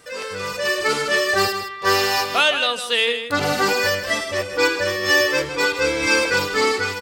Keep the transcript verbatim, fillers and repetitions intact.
Balancer.